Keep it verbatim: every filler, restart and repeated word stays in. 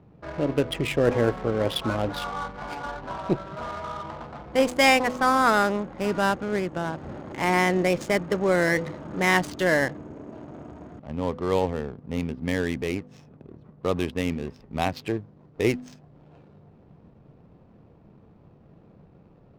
A little bit too short hair for us mods. They sang a song, Hey Bop-a-Ree-Bop, and they said the word Master. I know a girl, her name is Mary Bates. His brother's name is Master Bates.